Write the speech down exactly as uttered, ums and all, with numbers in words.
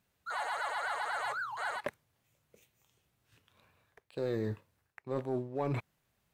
Okay, level one.